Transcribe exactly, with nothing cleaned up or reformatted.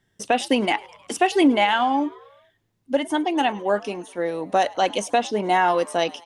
especially now, especially now, but it's something that I'm working through. But like, especially now, it's like,